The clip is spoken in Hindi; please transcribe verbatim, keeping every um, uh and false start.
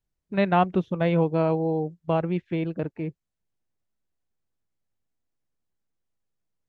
ने नाम तो सुना ही होगा, वो बारहवीं फेल करके।